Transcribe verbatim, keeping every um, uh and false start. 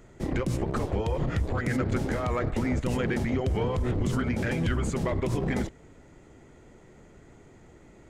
Up for cover, praying up to God like please don't let it be over. Was really dangerous about the hook in his